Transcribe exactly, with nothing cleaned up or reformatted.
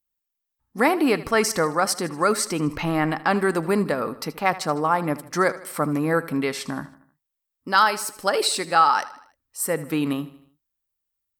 Randy had placed a rusted roasting pan under the window to catch a line of drip from the air conditioner. "Nice place you got," said Veenie.